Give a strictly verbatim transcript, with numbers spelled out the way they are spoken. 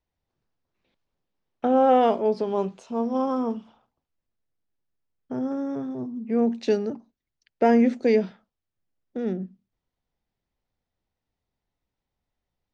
A! O zaman tamam. A! Yok canım. Ben yufkayı Hımm.